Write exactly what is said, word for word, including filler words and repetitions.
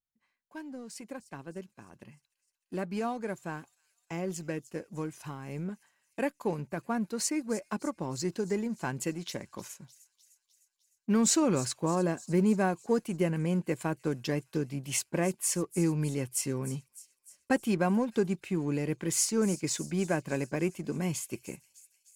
quando si trattava del padre. La biografa Elsbeth Wolfheim racconta quanto segue a proposito dell'infanzia di Chekhov. Non solo a scuola veniva quotidianamente fatto oggetto di disprezzo e umiliazioni. Pativa molto di più le repressioni che subiva tra le pareti domestiche.